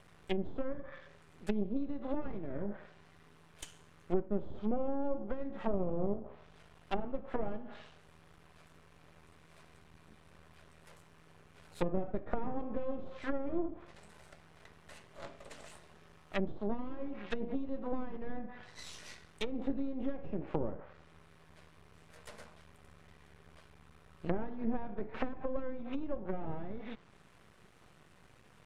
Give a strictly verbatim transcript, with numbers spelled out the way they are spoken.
Insert the heated liner with the small vent hole on the front so that the column goes through, and slide the heated liner into the injection port. Now you have the capillary needle guide